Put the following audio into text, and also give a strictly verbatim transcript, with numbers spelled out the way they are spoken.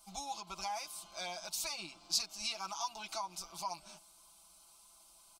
boerenbedrijf. Uh, het vee zit hier aan de andere kant van